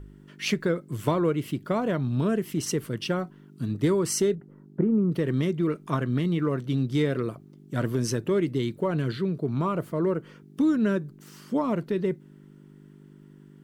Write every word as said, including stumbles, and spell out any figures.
și că valorificarea mărfii se făcea îndeosebi prin intermediul armenilor din Gherla, iar vânzătorii de icoane ajung cu marfa lor până foarte de